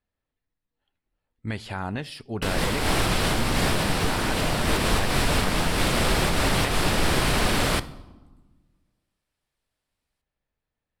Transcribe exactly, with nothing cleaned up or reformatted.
Mechanisch oder elektrisch.